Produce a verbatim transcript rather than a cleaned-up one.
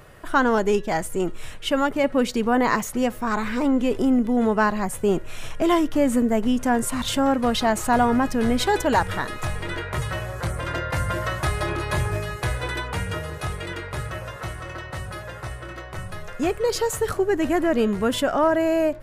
خانواده‌ای که هستین، شما که پشتیبان اصلی فرهنگ این بوم و بر هستین. الهی که زندگیتان سرشار باشه از سلامت و نشاط و لبخند. یک نشست خوب دیگه داریم با شعار